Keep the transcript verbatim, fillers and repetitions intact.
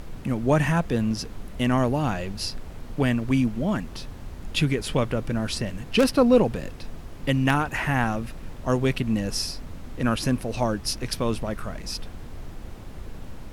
You know, what happens in our lives when we want to get swept up in our sin just a little bit and not have our wickedness in our sinful hearts exposed by Christ?